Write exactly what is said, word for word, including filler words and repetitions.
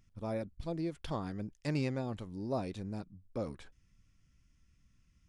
but I had plenty of time and any amount of light in that boat.